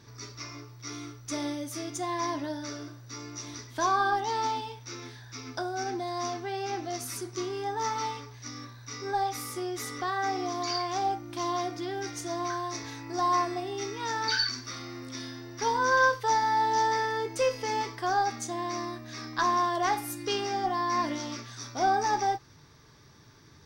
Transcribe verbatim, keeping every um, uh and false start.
Desidero fare una reversibile, le si sbaglia è caduta la linea, provo difficoltà a respirare.